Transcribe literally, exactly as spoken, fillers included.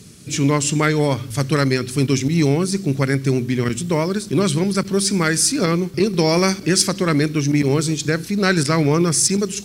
O nosso maior faturamento foi em dois mil e onze, com quarenta e um bilhões de dólares, e nós vamos aproximar esse ano, em dólar, esse faturamento de dois mil e onze, a gente deve finalizar o ano acima dos